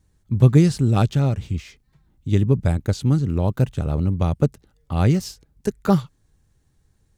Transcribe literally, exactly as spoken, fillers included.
بہٕ گٔیَس لاچار ہِش ییلہِ بہٕ بینکس منز لاکر چلاونہٕ باپتھ آیَس تہٕ کانہہ